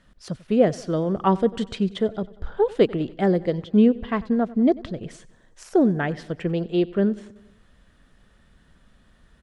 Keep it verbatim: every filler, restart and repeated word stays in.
Sophia Sloane offered to teach her a perfectly elegant new pattern of knit lace, so nice for trimming aprons.